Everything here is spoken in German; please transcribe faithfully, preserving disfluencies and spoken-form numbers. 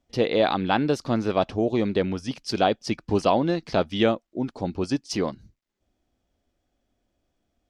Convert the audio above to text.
er am Landeskonservatorium der Musik zu Leipzig Posaune, Klavier und Komposition.